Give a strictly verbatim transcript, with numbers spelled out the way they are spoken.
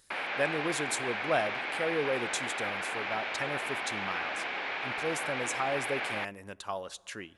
Then the wizards who are bled carry away the two stones for about ten or fifteen miles and place them as high as they can in the tallest tree.